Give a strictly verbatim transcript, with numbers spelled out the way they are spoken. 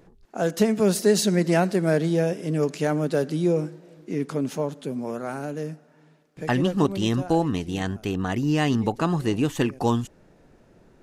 Al tempo stesso, mediante Maria, invochiamo da Dio il conforto morale. Al mismo tiempo, mediante María, invocamos de Dios el consuelo